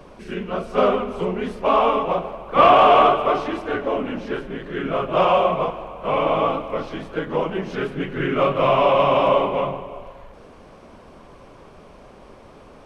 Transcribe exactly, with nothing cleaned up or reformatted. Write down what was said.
Шли на сердцу ми спава, kad fašiste gonim šest mi krila dava, kad fašiste gonim šest mi krila dava.